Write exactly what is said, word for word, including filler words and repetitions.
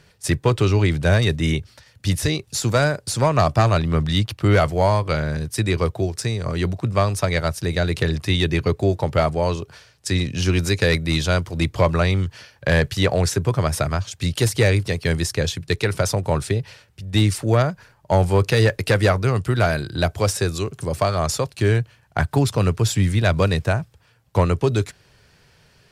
C'est pas toujours évident. Il y a des... Puis, tu sais, souvent, souvent, on en parle dans l'immobilier qui peut avoir, euh, tu sais, des recours. Tu sais, il y a beaucoup de ventes sans garantie légale de qualité. Il y a des recours qu'on peut avoir, tu sais, juridiques avec des gens pour des problèmes. Euh, puis, on ne sait pas comment ça marche. Puis, qu'est-ce qui arrive quand il y a un vice caché? Puis, de quelle façon qu'on le fait? Puis, des fois, on va caviarder un peu la, la procédure qui va faire en sorte que, à cause qu'on n'a pas suivi la bonne étape, qu'on n'a pas documenté